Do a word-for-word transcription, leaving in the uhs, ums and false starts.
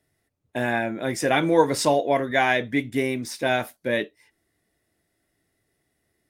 Um, like I said, I'm more of a saltwater guy, big game stuff, but